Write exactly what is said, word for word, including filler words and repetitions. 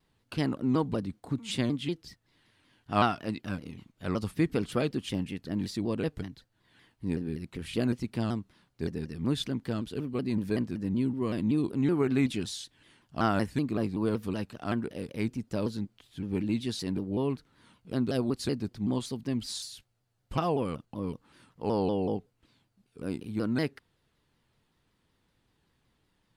can nobody could change it. Uh, uh, a lot of people try to change it, and you see what happened. You know, the Christianity comes, the, the, the Muslim comes. Everybody invented a new new new religious. Uh, I think like we have like one hundred eighty thousand religious in the world, and I would say that most of them's power or or uh, your neck.